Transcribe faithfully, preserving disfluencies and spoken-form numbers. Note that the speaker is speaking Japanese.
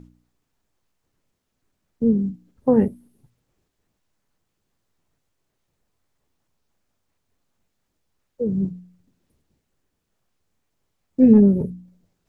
うん。はい。うん。うん。